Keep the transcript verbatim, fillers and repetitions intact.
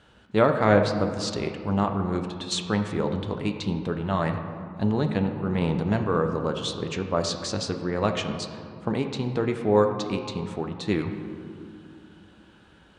The archives of the state were not removed to Springfield until eighteen thirty-nine, and Lincoln remained a member of the legislature by successive re-elections from eighteen thirty-four to eighteen forty-two.